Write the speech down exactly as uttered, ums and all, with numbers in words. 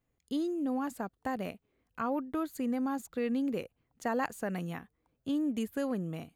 ᱤᱧ ᱱᱚᱶᱟ ᱥᱟᱯᱛᱟ ᱨᱮ ᱟᱣᱴᱰᱳᱨ ᱥᱤᱱᱟᱹᱢᱟ ᱤᱥᱠᱨᱤᱱᱤᱝ ᱨᱮ ᱪᱟᱞᱟᱜ ᱥᱟᱹᱱᱟᱹᱧᱟ, ᱤᱧ ᱫᱤᱥᱟᱹᱣᱟᱹᱧ ᱢᱮ